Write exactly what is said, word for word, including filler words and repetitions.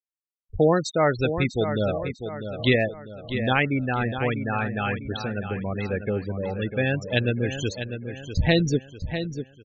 Porn stars that Porn people, stars know, that people know get ninety-nine point nine nine percent of the money that goes into OnlyFans, and then there's just and then there's just tens of tens of